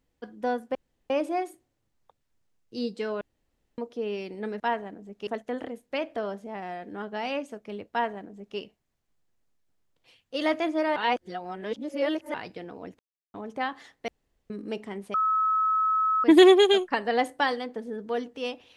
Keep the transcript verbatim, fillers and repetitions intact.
dos veces y yo como que no me pasa, no sé qué, falta el respeto, o sea, no haga eso, ¿qué le pasa? No sé qué. Y la tercera, ay, la bueno, yo soy Alexa, ay, yo no volteaba, no volteaba, pero me cansé pues tocando la espalda, entonces volteé